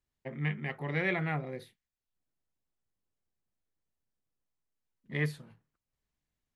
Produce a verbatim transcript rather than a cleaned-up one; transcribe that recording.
Me, me acordé de la nada de eso. Eso.